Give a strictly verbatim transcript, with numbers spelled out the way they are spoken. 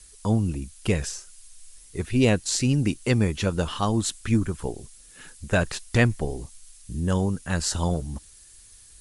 Only guess. If he had seen the image of the house beautiful, that temple known as home,